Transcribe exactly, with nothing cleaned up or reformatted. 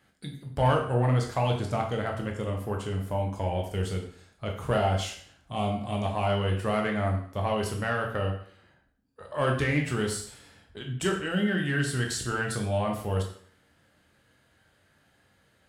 Bart or one of his colleagues is not going to have to make that unfortunate phone call if there's a, a crash on, on the highway. Driving on the highways of America are dangerous. During your years of experience in law enforcement,